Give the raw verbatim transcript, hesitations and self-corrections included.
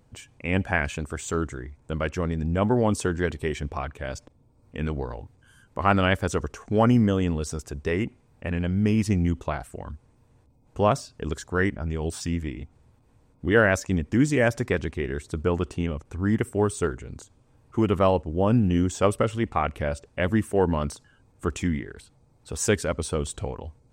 and passion for surgery than by joining the number one surgery education podcast in the world. Behind the Knife has over twenty million listens to date and an amazing new platform. Plus, it looks great on the old C V. We are asking enthusiastic educators to build a team of three to four surgeons who will develop one new subspecialty podcast every four months for two years, so six episodes total.